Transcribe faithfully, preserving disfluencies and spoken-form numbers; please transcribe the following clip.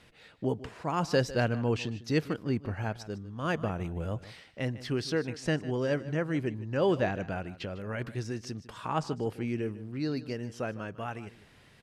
will process that emotion differently perhaps than my body will, and to a certain extent we'll ever, never even know that about each other, right? Because it's impossible for you to really get inside my body